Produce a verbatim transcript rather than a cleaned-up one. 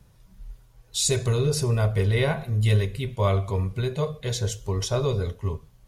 Se produce una pelea y el equipo al completo es expulsado del club.